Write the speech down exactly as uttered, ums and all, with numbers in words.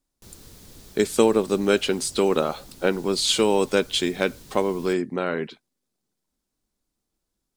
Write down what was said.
He thought of the merchant's daughter, and was sure that she had probably married.